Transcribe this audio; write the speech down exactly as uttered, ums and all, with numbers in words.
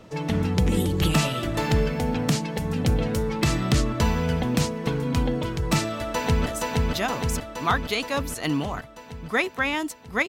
Joe's, Marc Jacobs, and more. Great brands, great